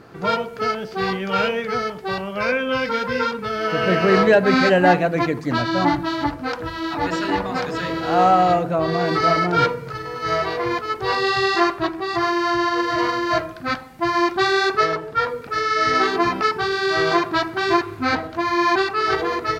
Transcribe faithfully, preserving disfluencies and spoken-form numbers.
C'est mieux avec quelle lac avec le petit matin. Après ça dépend ce que c'est. Ah, quand même, quand même.